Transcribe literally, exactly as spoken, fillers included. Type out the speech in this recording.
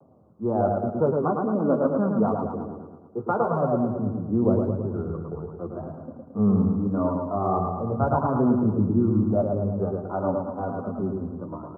Yeah, because my thing is like, I'm kind of the opposite. If I don't have anything to do, I consider it a force of that. Mm. You know, um, and if I don't have anything to do, that means that I don't have a business to mind.